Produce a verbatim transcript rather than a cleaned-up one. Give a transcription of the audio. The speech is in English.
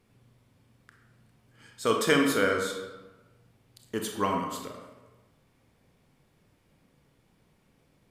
So Tim says, it's grown-up stuff.